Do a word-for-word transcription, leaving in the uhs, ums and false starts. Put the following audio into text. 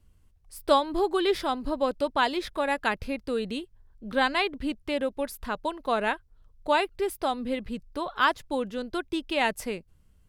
স্তম্ভগুলি সম্ভবত পালিশ করা কাঠের তৈরি, গ্রানাইট ভিত্তের ওপর স্থাপন করা; কয়েকটি স্তম্ভের ভিত্তিও আজ পর্যন্ত টিকে আছে।